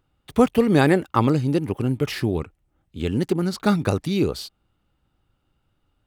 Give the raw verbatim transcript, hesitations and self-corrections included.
یِتھہٕ پٲٹھۍ تُل میانٮ۪ن عملہ ہٕنٛدٮ۪ن رُکنن پٮ۪ٹھ شور ییٚلہ نہٕ تمن ہٕنز کانٛہہ غلطیی ٲس۔